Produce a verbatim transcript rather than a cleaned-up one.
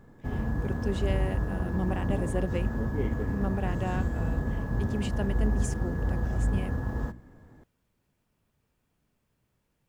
protože uh, mám ráda rezervy, mám ráda uh, i tím, že tam je ten výzkum, tak vlastně